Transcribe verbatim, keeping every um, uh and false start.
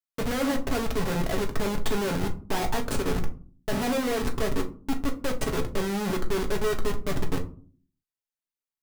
It may have come to him as it comes to men, by accident, but having once got it, he perfected it and used it whenever it was possible.